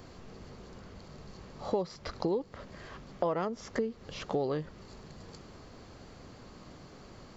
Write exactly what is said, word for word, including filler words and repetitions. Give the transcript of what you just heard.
хост-клуб оранской школы.